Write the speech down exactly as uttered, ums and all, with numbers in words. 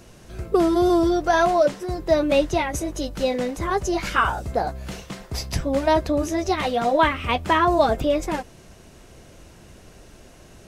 呜，帮我做的美甲师姐姐人超级好的，除了涂指甲油外，还帮我贴上